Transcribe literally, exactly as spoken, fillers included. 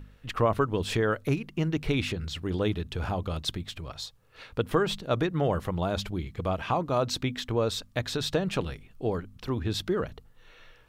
Crawford will share eight indications related to how God speaks to us. But first, a bit more from last week about how God speaks to us existentially, or through His Spirit.